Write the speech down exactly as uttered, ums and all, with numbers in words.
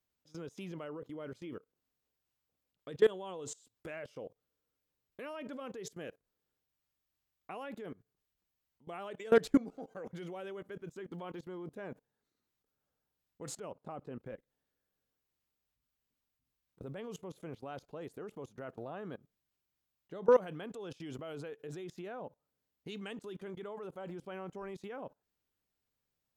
in a season by a rookie wide receiver. Like, Jalen Waddle is special. And I like Devontae Smith. I like him. But I like the other two more, which is why they went fifth and sixth. Devontae Smith with tenth. But still, top ten pick. But the Bengals were supposed to finish last place. They were supposed to draft a lineman. Joe Burrow had mental issues about his, his A C L. He mentally couldn't get over the fact he was playing on a torn A C L.